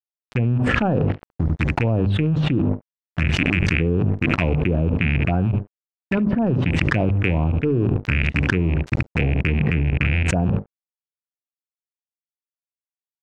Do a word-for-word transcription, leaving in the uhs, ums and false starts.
精彩就是我的选手，但是有一个伫后壁的地板。点彩是一块大岛，但是佫有一部分的战。